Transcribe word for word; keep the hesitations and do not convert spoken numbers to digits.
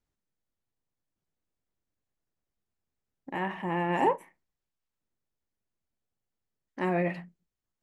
Ajá. A ver.